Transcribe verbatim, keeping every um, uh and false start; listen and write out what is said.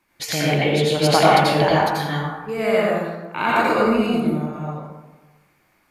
saying that you're starting to adapt now. Yeah, I get what you mean about